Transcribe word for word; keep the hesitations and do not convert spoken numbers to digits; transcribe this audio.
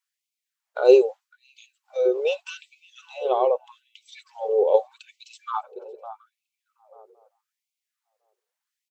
أيوه. آآ مين تاني من المغنيين العرب تفتكروا أو بتحب تسمع بتسمع